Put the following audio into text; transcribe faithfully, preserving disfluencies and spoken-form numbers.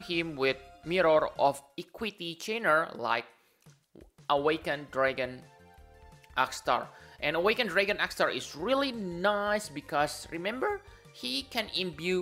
him with Mirror of Equity Chainer like Awakened Dragon Akstar. And Awakened Dragon Akstar is really nice because remember, he can imbue